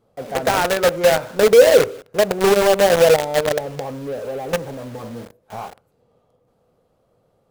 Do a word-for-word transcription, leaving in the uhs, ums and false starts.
ประกาศเลยละเกียไม่ดีแล้วมึงรู้ไหมว่าแม่เวลาเวลาบอลเนี่ยเวลาเล่นพนันบอลเนี่ย